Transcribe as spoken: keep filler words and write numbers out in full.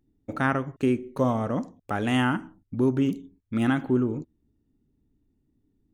Okato ki koro pa lenga, bobi, mina kulu.